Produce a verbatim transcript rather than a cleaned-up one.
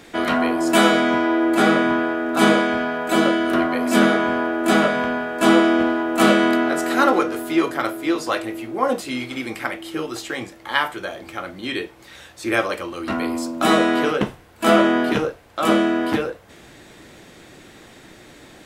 That's kind of what the feel kind of feels like, and if you wanted to, you could even kind of kill the strings after that and kind of mute it. So you'd have like a low E bass, up, kill it, up, kill it, up, kill it.